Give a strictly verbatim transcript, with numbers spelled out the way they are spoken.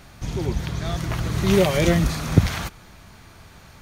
See the irons.